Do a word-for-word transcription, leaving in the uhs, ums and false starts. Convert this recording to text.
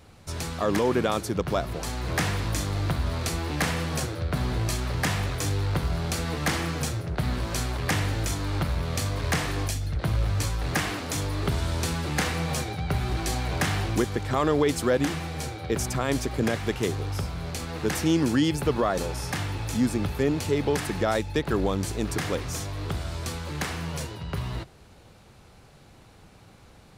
are loaded onto the platform. With the counterweights ready, it's time to connect the cables. The team reeves the bridles, using thin cables to guide thicker ones into place.